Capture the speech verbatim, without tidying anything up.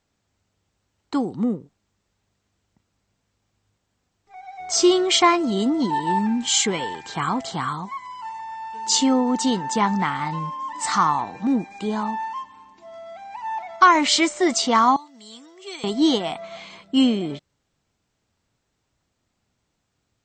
杜牧。青山隐隐水迢迢，秋尽江南草木凋。二十四桥明月夜，与